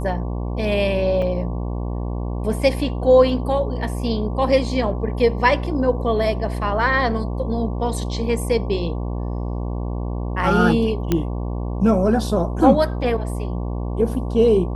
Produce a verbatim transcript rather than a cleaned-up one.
É, você ficou em qual, assim, em qual região? Porque vai que o meu colega fala, ah, não, tô- não posso te receber. Ah, Aí, entendi. Não, olha só, qual hotel, assim? eu fiquei